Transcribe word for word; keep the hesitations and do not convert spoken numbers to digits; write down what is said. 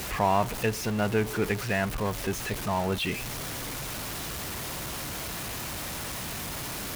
Prov is another good example of this technology.